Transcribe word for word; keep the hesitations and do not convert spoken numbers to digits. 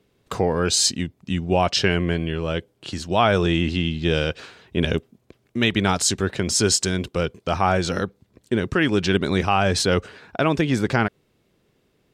course, you you watch him and you're like, he's wily. He, uh, you know, maybe not super consistent, but the highs are, you know, pretty legitimately high. So I don't think he's the kind of